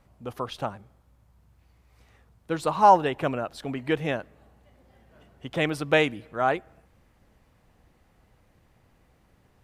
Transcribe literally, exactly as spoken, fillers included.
the first time. There's a holiday coming up. It's going to be a good hint. He came as a baby, right?